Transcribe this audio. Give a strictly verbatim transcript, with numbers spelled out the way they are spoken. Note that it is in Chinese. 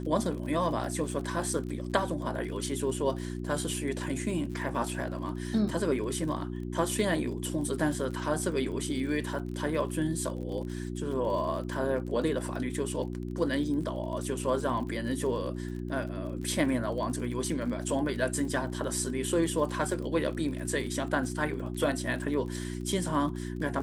王者荣耀吧，就是说它是比较大众化的游戏，就是说它是属于腾讯开发出来的嘛。嗯，它这个游戏嘛，它虽然有充值，但是它这个游戏因为它它要遵守，就是说它国内的法律，就是说不能引导，就是说让别人就呃片面的往这个游戏里面买装备来增加它的实力。所以说它这个为了避免这一项，但是它又要赚钱，它就经常让它